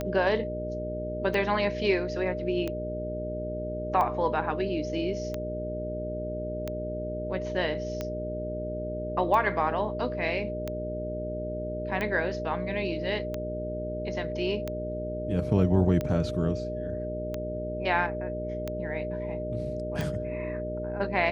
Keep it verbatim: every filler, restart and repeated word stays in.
good, but there's only a few, so we have to be thoughtful about how we use these. What's this? A water bottle. Okay. Kind of gross, but I'm gonna use it. It's empty. Yeah, I feel like we're way past gross here. Yeah, uh, you're right. Okay. Whatever. Okay.